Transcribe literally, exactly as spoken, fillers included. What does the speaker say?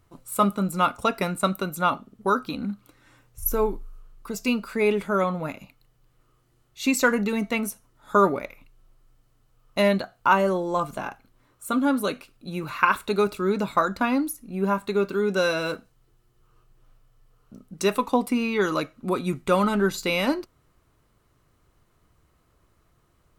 something's not clicking, something's not working. So Christine created her own way. She started doing things her way. And I love that. Sometimes, like, you have to go through the hard times. You have to go through the difficulty or, like, what you don't understand.